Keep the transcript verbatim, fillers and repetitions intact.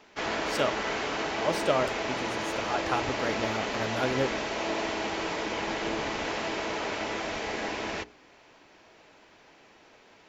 So, I'll start because it's the hot topic right now, and I'm not going to...